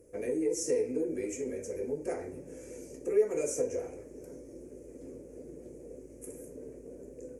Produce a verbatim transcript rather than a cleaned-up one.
essendo invece in mezzo alle montagne. Proviamo ad assaggiarla.